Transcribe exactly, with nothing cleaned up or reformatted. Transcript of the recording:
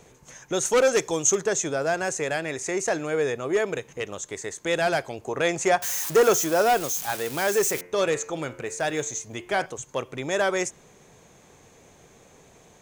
Los foros de consulta ciudadana serán el seis al nueve de noviembre, en los que se espera la concurrencia de los ciudadanos, además de sectores como empresarios y sindicatos. Por primera vez